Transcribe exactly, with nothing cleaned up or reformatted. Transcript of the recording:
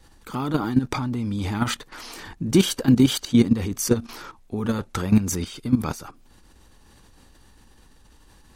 gerade eine Pandemie herrscht, dicht an dicht hier in der Hitze oder drängen sich im Wasser.